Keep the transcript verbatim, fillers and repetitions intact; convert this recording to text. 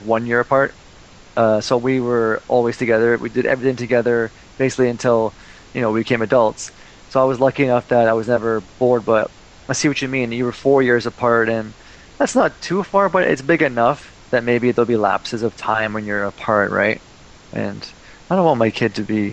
one year apart. Uh, so we were always together. We did everything together basically until, you know, we became adults. So I was lucky enough that I was never bored, but I see what you mean. You were four years apart, and that's not too far, but it's big enough that maybe there'll be lapses of time when you're apart, right? And I don't want my kid to be